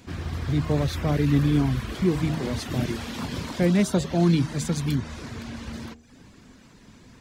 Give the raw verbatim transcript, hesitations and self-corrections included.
vi povas fari nenion. Kio vi povas fari? Kaj ne estas oni, estas vi.